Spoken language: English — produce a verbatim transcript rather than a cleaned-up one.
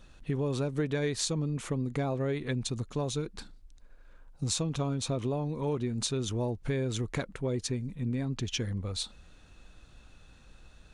He was every day summoned from the gallery into the closet, and sometimes had long audiences while peers were kept waiting in the antechambers.